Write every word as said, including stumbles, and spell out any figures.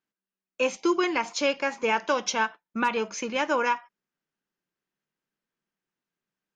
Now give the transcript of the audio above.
Estuvo en las checas de Atocha, María Auxiliadora.